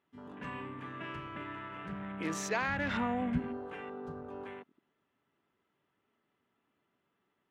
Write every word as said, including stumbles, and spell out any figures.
Inside a home